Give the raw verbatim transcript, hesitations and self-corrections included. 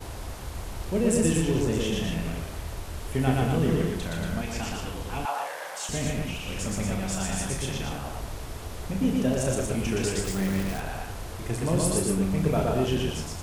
What is visualization anyway? If you're not familiar with the term, it might sound a little out there, strange, like something in a science fiction novel. Maybe it does have a futuristic framing to that, because mostly when we think about visions,